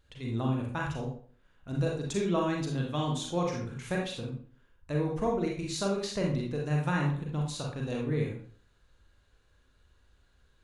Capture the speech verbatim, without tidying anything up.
in line of battle, and that the two lines and advanced squadron could fetch them, they will probably be so extended that their van could not succour their rear.